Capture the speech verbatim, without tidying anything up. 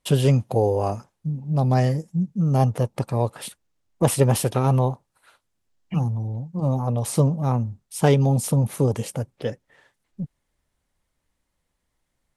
主人公は、名前、なんだったかわか忘れましたが、あの、あの、うんあの、スン、あのサイモン・スンフーでしたっけ？